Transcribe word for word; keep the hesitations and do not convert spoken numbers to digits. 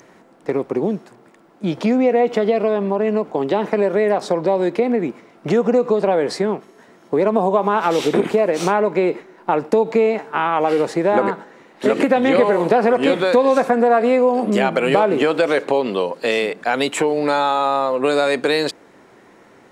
Te lo pregunto. ¿Y qué hubiera hecho ayer Robert Moreno con Yángel Herrera, Soldado y Kennedy? Yo creo que otra versión. Hubiéramos jugado más a lo que tú quieres, más a lo que, al toque, a la velocidad. Lo que, lo es que también yo, hay que preguntárselo, es que te, todo defender a Diego. Ya, pero vale. yo, yo te respondo. Eh, han hecho una rueda de prensa